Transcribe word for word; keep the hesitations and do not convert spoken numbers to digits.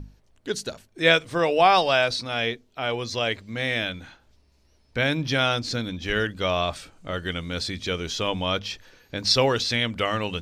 Good stuff. Yeah, for a while last night, I was like, man, Ben Johnson and Jared Goff are going to miss each other so much, and so are Sam Darnold and